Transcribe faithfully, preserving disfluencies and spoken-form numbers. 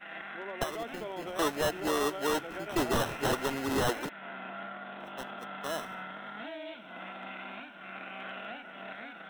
forget your words to that when we are